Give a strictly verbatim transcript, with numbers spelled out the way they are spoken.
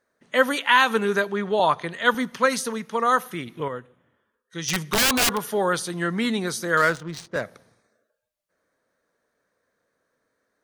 every avenue that we walk and every place that we put our feet, Lord, because you've gone there before us and you're meeting us there as we step.